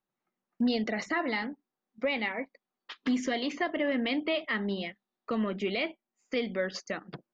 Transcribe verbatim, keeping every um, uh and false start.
Mientras hablan, Bernard visualiza brevemente a Mia como Juliet Silverstone.